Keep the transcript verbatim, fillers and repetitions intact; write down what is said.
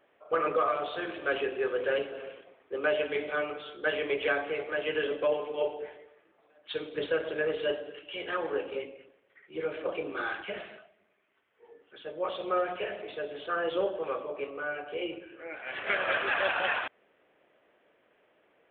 Went and got our suits measured the other day. They measured me pants, measured me jacket, measured us both up. So they said to me, they said, "Fucking hell, Ricky, you're a fucking marker." I said, "What's a marker?" He said, "The size up on a fucking marquee."